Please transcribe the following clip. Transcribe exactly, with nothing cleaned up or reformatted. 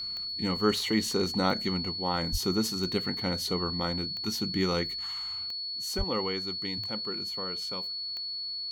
you know, verse three says not given to wine. So this is a different kind of sober-minded. This would be like similar ways of being temperate as far as self.